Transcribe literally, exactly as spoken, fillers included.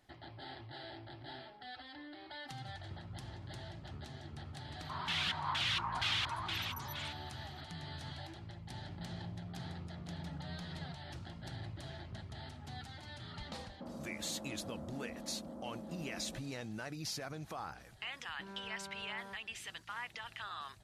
This is The Blitz on E S P N ninety-seven point five. And on E S P N ninety-seven point five dot com.